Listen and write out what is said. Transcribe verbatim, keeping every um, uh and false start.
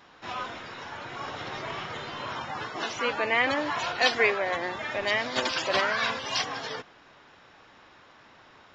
You see bananas everywhere. Bananas, bananas.